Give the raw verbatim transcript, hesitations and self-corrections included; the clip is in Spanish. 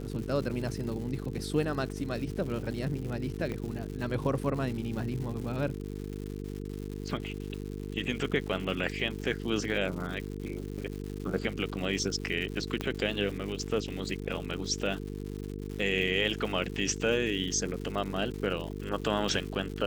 El resultado termina siendo como un disco que suena maximalista, pero en realidad es minimalista, que es una, la mejor forma de minimalismo que puede haber. Y siento que cuando la gente juzga, por ejemplo, como dices, que escucho a Kanye o me gusta su música o me gusta eh, él como artista y se lo toma mal, pero no tomamos en cuenta